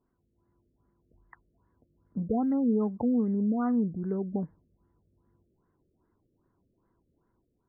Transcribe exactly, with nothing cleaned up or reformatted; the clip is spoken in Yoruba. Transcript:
Ìdámẹ́rin ọgọ́rùn-ún ní márùndínlọ́gbọ̀n.